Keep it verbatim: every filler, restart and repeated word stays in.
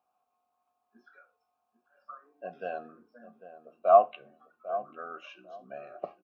And then, and then the falcon, the falcon nourishes man.